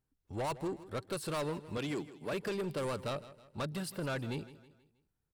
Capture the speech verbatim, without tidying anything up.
వాపు, రక్తస్రావం మరియు వైకల్యం తర్వాత మధ్యస్థ నాడిని